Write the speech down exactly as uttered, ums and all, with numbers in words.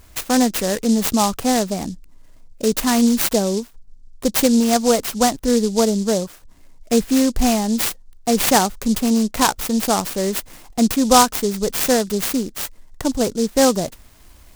furniture in the small caravan, a tiny stove, the chimney of which went through the wooden roof, a few pans, a shelf containing cups and saucers, and two boxes which served as seats, completely filled it.